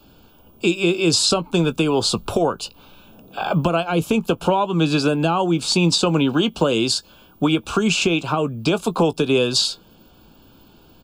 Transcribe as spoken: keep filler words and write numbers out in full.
is something that they will support. Uh, but I, I think the problem is, is that now we've seen so many replays, we appreciate how difficult it is